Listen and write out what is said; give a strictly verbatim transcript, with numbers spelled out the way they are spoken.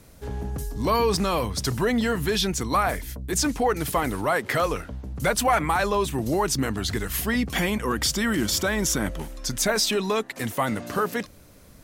Lowe's knows to bring your vision to life, it's important to find the right color. That's why MyLowe's Rewards members get a free paint or exterior stain sample to test your look and find the perfect